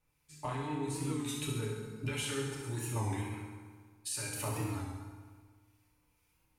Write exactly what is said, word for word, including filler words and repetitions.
I always looked to the desert with longing, said Fatima.